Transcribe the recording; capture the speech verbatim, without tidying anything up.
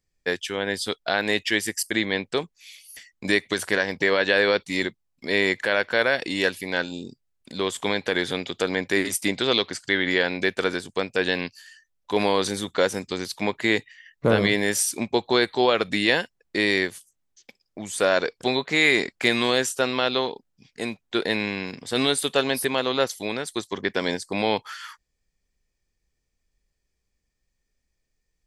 De hecho, han, eso, han hecho ese experimento de pues que la gente vaya a debatir eh, cara a cara y al final los comentarios son totalmente distintos a lo que escribirían detrás de su pantalla en cómodos en su casa. Entonces, como que Claro, también es un poco de cobardía eh, usar. Pongo que, que no es tan malo en, to- en, o sea, no es totalmente malo las funas, pues porque también es como